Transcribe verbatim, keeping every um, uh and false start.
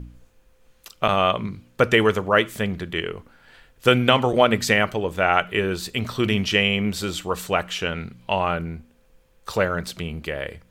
um, but they were the right thing to do. The number one example of that is including James's reflection on Clarence being gay.